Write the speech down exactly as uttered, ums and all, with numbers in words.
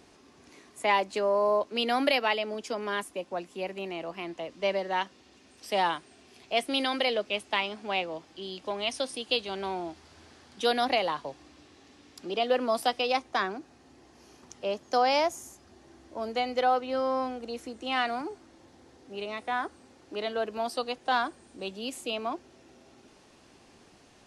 O sea, yo, mi nombre vale mucho más que cualquier dinero, gente, de verdad. O sea, es mi nombre lo que está en juego y con eso sí que yo no, yo no relajo. Miren lo hermosas que ya están. Esto es un Dendrobium griffithianum. Miren acá, miren lo hermoso que está, bellísimo.